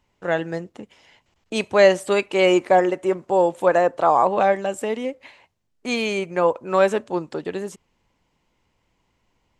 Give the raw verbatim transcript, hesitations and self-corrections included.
realmente. Y pues tuve que dedicarle tiempo fuera de trabajo a ver la serie y no, no es el punto. Yo necesito